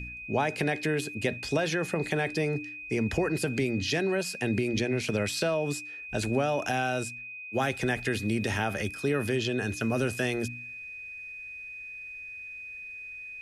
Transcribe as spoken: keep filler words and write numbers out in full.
why connectors get pleasure from connecting, the importance of being generous and being generous with ourselves, as well as why connectors need to have a clear vision and some other things.